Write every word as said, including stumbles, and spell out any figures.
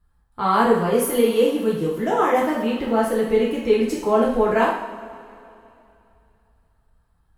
ஆறு வயசுலயே இவ எவ்ளோ அழகா வீட்டு வாசல பெருக்கி தெளிச்சு கோலம் போடுறா.